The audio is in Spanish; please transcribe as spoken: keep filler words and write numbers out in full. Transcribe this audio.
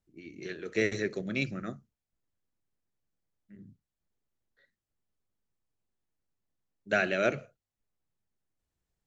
y, y lo que es el comunismo, ¿no? Dale, a ver.